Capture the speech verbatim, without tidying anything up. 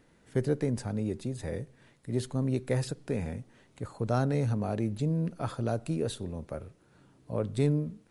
फितरत इंसानी ये चीज़ है कि जिसको हम ये कह सकते हैं कि खुदा ने हमारी जिन अखलाकी असूलों पर और जिन